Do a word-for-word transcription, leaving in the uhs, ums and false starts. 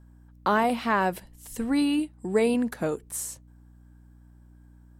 I have three raincoats.